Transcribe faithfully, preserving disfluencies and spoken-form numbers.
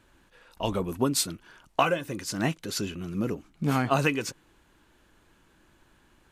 I'll go with Winston. I don't think it's an act decision in the middle. No. I think it's